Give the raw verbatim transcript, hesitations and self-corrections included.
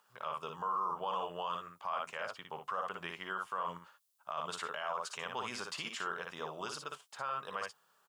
of the Murder one oh one podcast. People prepping to hear from uh, Mister Alex Campbell. He's a teacher at the Elizabethtown, am I